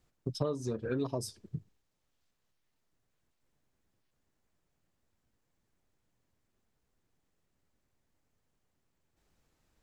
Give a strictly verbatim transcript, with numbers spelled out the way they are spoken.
بتهزر، ايه اللي حصل؟